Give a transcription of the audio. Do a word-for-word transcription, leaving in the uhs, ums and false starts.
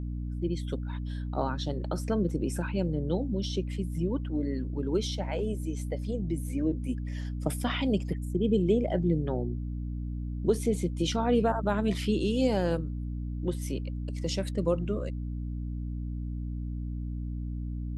تغسلي الصبح، آه، عشان أصلًا بتبقي صاحية من النوم وشِّك فيه زيوت وال والوش عايز يستفيد بالزيوت دي، فالصح إنِّك تغسليه بالليل قبل النوم. بُصّي يا ستي، شعري بقى باعمل فيه إيه، بُصّي اكتشفت برضه